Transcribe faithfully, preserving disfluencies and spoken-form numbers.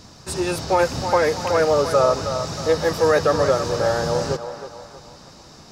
You just point, point, point one of those uh, infrared thermal guns in there and it'll